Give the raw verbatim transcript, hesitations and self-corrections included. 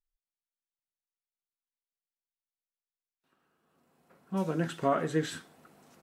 Oh, the next part is this